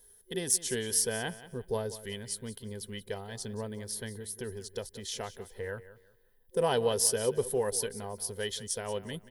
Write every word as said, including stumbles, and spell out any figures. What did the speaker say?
"It is true, sir," replies Venus, winking his weak eyes and running his fingers through his dusty shock of hair, "that I was so before a certain observation soured me.